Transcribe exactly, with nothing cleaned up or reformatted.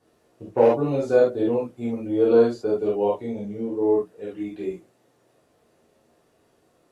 The problem is that they don't even realize that they're walking a new road every day.